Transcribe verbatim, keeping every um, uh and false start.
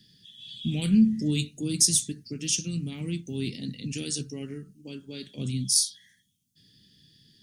Modern poi coexists with traditional Maori poi and enjoys a broader worldwide audience.